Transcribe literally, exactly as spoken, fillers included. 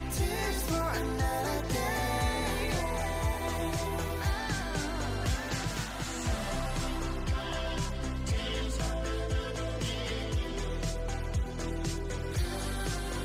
Tears for another day.